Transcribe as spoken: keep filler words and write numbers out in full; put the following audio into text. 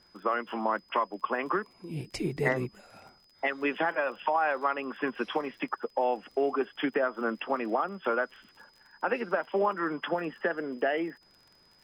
zone from my tribal clan group. Yeah, too deadly, and, brother. And we've had a fire running since the twenty-sixth of August two thousand twenty-one, so that's, I think it's about four hundred twenty-seven days